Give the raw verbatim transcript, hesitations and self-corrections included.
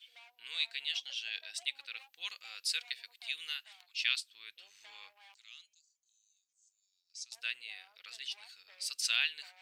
Ну и, конечно же, э, с некоторых пор э, церковь активно участвует в грантах, создании различных э, социальных